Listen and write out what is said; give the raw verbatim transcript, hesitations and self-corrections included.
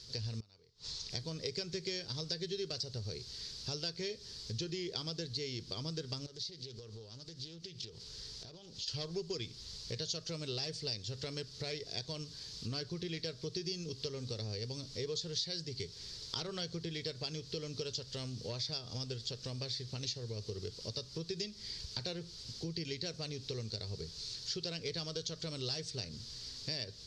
হার মানাবে। এখন এখান থেকে হালদাকে যদি বাঁচাতে হয়, হালদাকে যদি আমাদের যেই আমাদের বাংলাদেশের যে গর্ব, আমাদের যে ঐতিহ্য, এবং সর্বোপরি এটা চট্টগ্রামের লাইফ লাইন, চট্টগ্রামে প্রায় এখন নয় কোটি লিটার প্রতিদিন উত্তোলন করা হয় এবং এই বছরের শেষ দিকে আরও নয় কোটি লিটার পানি উত্তোলন করে চট্টগ্রাম ওয়াসা আমাদের চট্টগ্রামবাসীর পানি সরবরাহ করবে, অর্থাৎ প্রতিদিন আঠারো কোটি লিটার পানি উত্তোলন করা হবে। সুতরাং এটা আমাদের চট্টগ্রামের লাইফ লাইন। হ্যাঁ,